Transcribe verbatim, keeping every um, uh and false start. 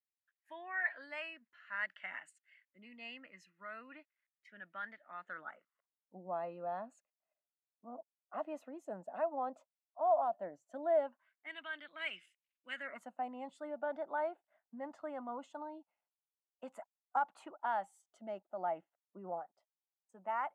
For Lay Podcast. The new name is Road to an Abundant Author Life. Why, you ask? Well, obvious reasons. I want all authors to live an abundant life. Whether it's a financially abundant life, mentally, emotionally, it's up to us to make the life we want. So that